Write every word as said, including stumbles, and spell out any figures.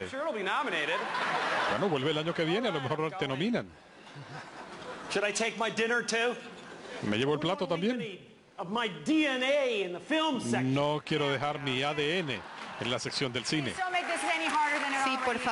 Bueno, vuelve el año que viene, a lo mejor te nominan. Should I take my dinner too? ¿Me llevo el plato también? No quiero dejar mi A D N en la sección del cine. Sí, por favor.